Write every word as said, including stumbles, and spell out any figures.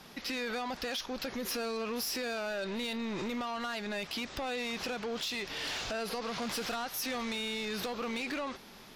Biti veoma teška utakmica, jer Rusija nije ni malo naivna ekipa i treba ući s dobrom koncentracijom i s dobrom igrom.